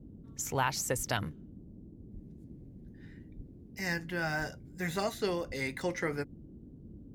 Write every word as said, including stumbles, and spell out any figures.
slash system. And uh, there's also a culture of